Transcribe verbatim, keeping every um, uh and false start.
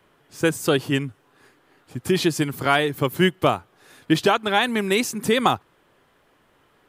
Setzt euch hin. Die Tische sind frei verfügbar. Wir starten rein mit dem nächsten Thema.